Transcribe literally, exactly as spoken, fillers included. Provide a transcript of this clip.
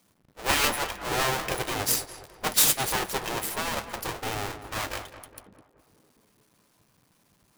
relevant known evidence which resulted in a full acquittal being added.